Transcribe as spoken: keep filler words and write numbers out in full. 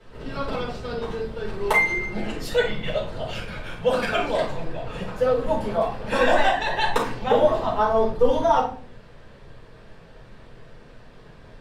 木だから下に全体ブロック。めっちゃいいやんか。わかるわ、なんか。じゃあ動きが。あの動画。